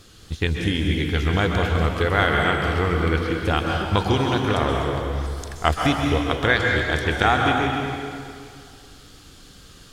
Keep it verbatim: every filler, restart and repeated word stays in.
i scientifici che casomai possono atterrare in altre zone della città, ma con una clausola: affitto a prezzi accettabili